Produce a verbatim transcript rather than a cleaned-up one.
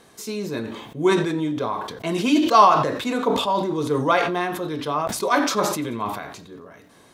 season with the new doctor. And he thought that Peter Capaldi was the right man for the job, so I trust Steven Moffat to do the right